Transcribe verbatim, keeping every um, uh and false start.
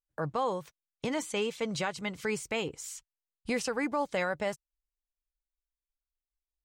or both, in a safe and judgment-free space. Your Cerebral therapist